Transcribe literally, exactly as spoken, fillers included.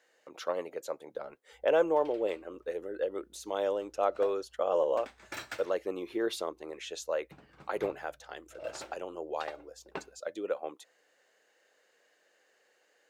I'm trying to get something done. And I'm normal Wayne. I'm ever, ever smiling, tacos, tra-la-la. But, like, then you hear something and it's just like, I don't have time for this. I don't know why I'm listening to this. I do it at home, too.